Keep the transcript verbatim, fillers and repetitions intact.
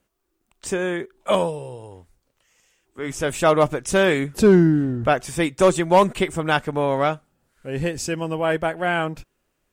two. Oh. Rusev shoulder up at two. Two. Back to feet. Dodging one kick from Nakamura. He hits him on the way back round.